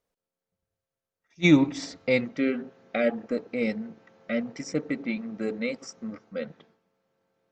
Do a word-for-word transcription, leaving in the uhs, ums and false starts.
Flutes entered at the end, anticipating the next movement.